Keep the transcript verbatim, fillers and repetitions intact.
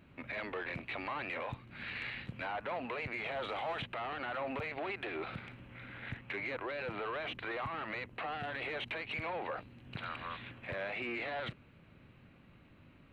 Embert and Camaño. Now, I don't believe he has the horsepower, and I don't believe we do, to get rid of the rest of the Army prior to his taking over. Uh-huh. Uh, he has